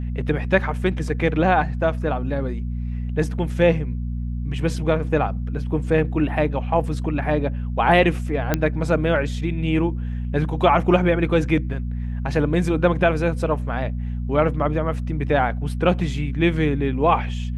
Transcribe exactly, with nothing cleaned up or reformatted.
انت محتاج حرفيا تذاكر لها عشان تعرف تلعب اللعبه دي. لازم تكون فاهم، مش بس بتعرف تلعب، لازم تكون فاهم كل حاجه وحافظ كل حاجه وعارف. يعني عندك مثلا مية وعشرين هيرو، لازم تكون عارف كل واحد بيعمل ايه كويس جدا، عشان لما ينزل قدامك تعرف ازاي تتصرف معاه، ويعرف معاه بتعمل في التيم بتاعك، واستراتيجي ليفل الوحش